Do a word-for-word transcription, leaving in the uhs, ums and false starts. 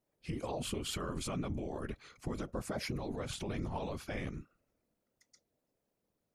He also serves on the board for the Professional Wrestling Hall of Fame.